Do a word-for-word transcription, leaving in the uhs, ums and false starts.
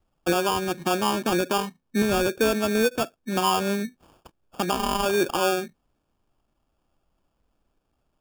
ระวังนะคะนอนก่อนนะจ๊ะเหนื่อยเหลือเกินวันนี้จะนอนสบายเอา